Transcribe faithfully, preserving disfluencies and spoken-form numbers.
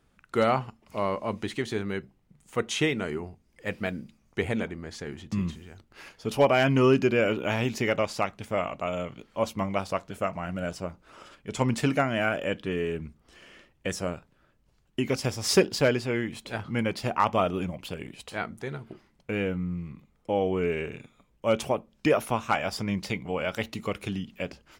gør og, og beskæftiger sig med, fortjener jo, at man behandler det med seriøsitet, mm. synes jeg. Så jeg tror, der er noget i det der, jeg har helt sikkert også sagt det før, og der er også mange, der har sagt det før mig, men altså, jeg tror, min tilgang er, at øh, altså, ikke at tage sig selv særlig seriøst, ja. men at tage arbejdet enormt seriøst. Ja, den er god. Øhm, og, øh, og jeg tror, derfor har jeg sådan en ting, hvor jeg rigtig godt kan lide, at